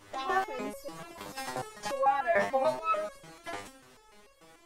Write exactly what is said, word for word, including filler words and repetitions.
What happens to water?